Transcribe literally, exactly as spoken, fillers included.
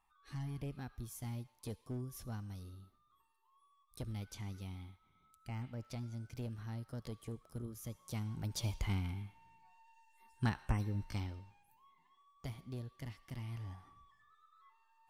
hai rệp áp bị sai chờ cú xóa mày chấm này chà già cá bởi chăng dân kriêm hơi có tổ chụp cru sạch trắng bánh chè thả mạ pa dùng cào tè điêu cra cra